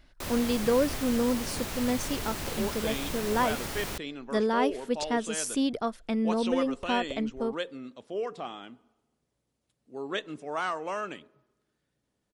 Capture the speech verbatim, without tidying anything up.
Only those who know the supremacy of the intellectual life, the life which has a seed of ennobling thought and purpose, were written aforetime, were written for our learning,